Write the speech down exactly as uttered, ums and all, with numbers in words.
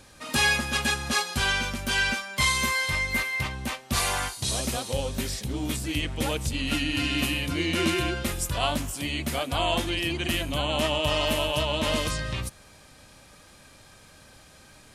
Водоводы, шлюзы и плотины, станции, каналы, дренаж.